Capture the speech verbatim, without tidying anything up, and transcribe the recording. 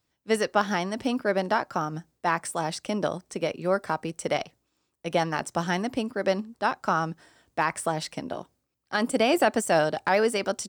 Visit behindthepink.ribbon.com backslash Kindle to get your copy today. Again, that's behindthepink.ribbon.com backslash Kindle. On today's episode, I was able to